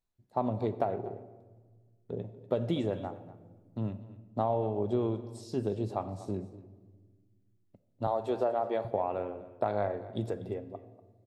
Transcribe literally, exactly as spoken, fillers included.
他们可以带我，对，本地人呐、啊，嗯，然后我就试着去尝试，然后就在那边滑了大概一整天吧，